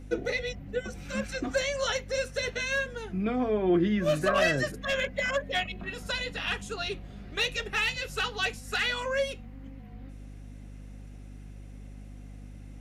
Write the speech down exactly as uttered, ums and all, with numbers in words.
The baby do such a thing like this to him? No, he's well, dead. So he's his favorite character, and he decided to actually make him hang himself like Sayori?